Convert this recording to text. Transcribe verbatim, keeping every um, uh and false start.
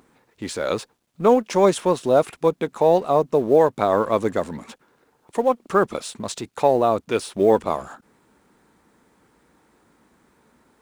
He says, "No choice was left but to call out the war power of the government." For what purpose must he call out this war power?